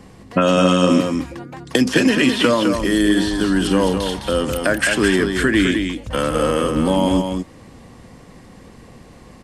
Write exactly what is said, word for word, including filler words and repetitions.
Um, Infinity Song is the result of actually a pretty uh, long